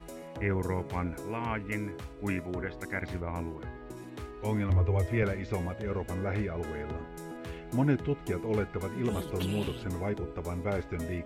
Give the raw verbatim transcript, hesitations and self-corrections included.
Euroopan laajin kuivuudesta kärsivä alue. Ongelmat ovat vielä isommat Euroopan lähialueilla. Monet tutkijat olettavat ilmastonmuutoksen vaikuttavan väestön liikkeelle.